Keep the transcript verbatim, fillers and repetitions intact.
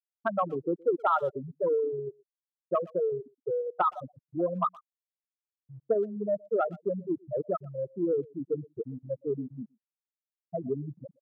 看到美国最大的零售销售的大厂沃尔玛，周一呢突然宣布调降呢第二季跟全年的获利率，它原因是什么？